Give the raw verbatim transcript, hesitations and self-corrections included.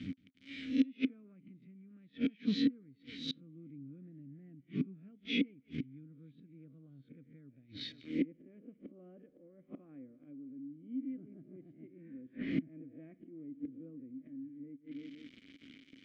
In this show, I continue my special series saluting women and men who helped shape the University of Alaska Fairbanks. If there's a flood or a fire, I will immediately switch to English and evacuate the building and make it